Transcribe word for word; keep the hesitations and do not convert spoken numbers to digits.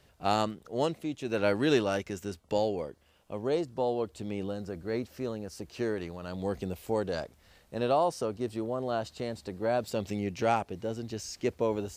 Um, one feature that I really like is this bulwark. A raised bulwark to me lends a great feeling of security when I'm working the foredeck. And it also gives you one last chance to grab something you drop. It doesn't just skip over the